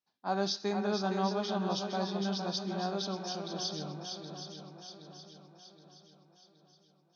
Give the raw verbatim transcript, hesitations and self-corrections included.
Ha d'estendre de noves en les pàgines destinades a observacions.